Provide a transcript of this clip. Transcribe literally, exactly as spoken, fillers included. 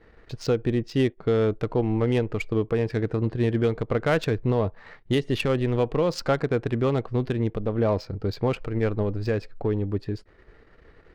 хочется перейти к такому моменту, чтобы понять, как это внутренне ребенка прокачивать, но есть еще один вопрос, как этот ребенок внутренне подавлялся. То есть можешь примерно вот взять какой-нибудь из